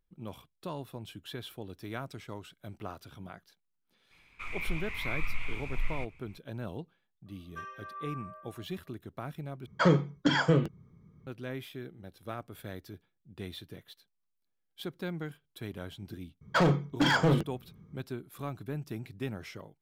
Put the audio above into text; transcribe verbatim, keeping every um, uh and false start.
nog tal van succesvolle theatershows en platen gemaakt. Op zijn website robert paul punt n l, die uit één overzichtelijke pagina bestaat, het lijstje met wapenfeiten deze tekst. September tweeduizend drie. Robert stopt met de Frank Wentink Dinnershow.